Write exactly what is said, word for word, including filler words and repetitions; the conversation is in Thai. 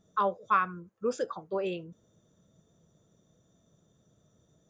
เอาความรู้สึกของตัวเอง